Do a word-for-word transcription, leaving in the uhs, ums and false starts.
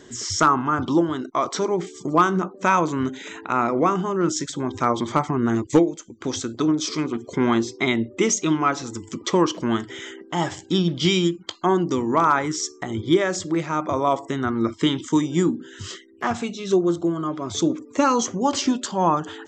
some mind-blowing uh, total of one thousand one hundred sixty-one thousand five hundred nine votes were posted during the streams of coins, and this emerges the victorious coin F E G on the rise. And yes, we have a lot of things and a thing for you. F E G is always going up, and so tell us what you thought